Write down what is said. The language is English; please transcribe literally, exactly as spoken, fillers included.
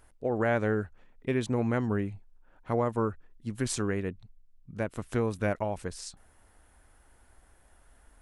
or rather, it is no memory, however eviscerated, that fulfills that office.